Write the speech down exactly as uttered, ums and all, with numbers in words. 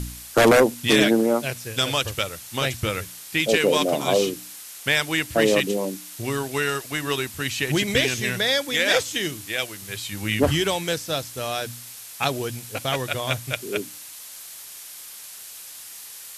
Hello? Can yeah, you hear me now? That's it. No, that's much perfect. better. Much Thanks, better. D J, okay, welcome no, to the show. Man, we appreciate you. We're we're we really appreciate we you being here. We miss you, man. We yeah. miss you. Yeah, we miss you. We You don't miss us, though. I I wouldn't if I were gone.